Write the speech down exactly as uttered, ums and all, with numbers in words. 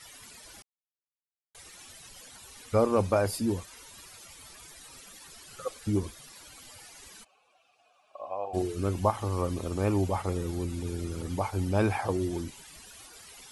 جرب بقى سيوه. جرب سيوه. اه وهناك بحر مرمال وبحر والبحر الملح وال-